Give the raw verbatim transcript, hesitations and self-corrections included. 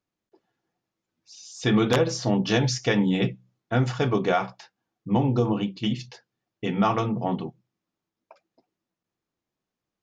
Ses modèles sont James Cagney, Humphrey Bogart, Montgomery Clift et Marlon Brando.